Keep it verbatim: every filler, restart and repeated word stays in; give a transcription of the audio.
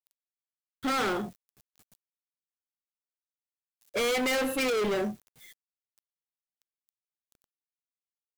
Hum. Ei, meu filho.